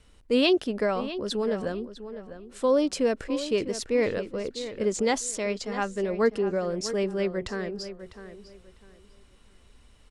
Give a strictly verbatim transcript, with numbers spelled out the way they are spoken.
The Yankee Girl was one of them, fully to appreciate the spirit of which it is necessary to have been a working girl in slave labor times.